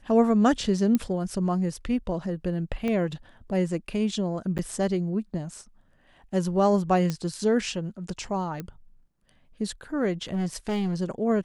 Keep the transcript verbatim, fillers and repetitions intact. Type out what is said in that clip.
However, much his influence among his people had been impaired by his occasional and besetting weakness, as well as by his desertion of the tribe. His courage and his fame as an orator